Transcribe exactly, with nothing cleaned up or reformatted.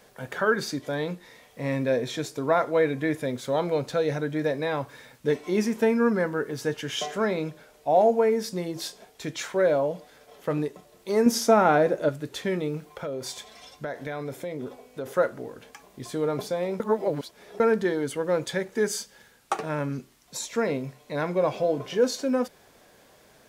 a courtesy thing, and uh, it's just the right way to do things. So I'm going to tell you how to do that now. The easy thing to remember is that your string always needs to trail from the inside of the tuning post back down the finger, the fretboard. You see what I'm saying? What we're going to do is we're going to take this um, string, and I'm going to hold just enough